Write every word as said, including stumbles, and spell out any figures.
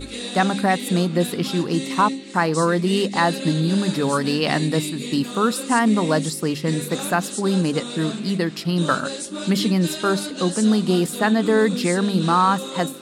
Democrats made this issue a top priority as the new majority, and this is the first time the legislation successfully made it through either chamber. Michigan's first openly gay senator, Jeremy Moss, has